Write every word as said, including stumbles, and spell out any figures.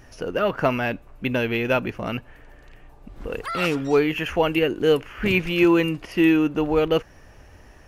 So that'll come at another video. That'll be fun. But anyways, just wanted to get a little preview into the world of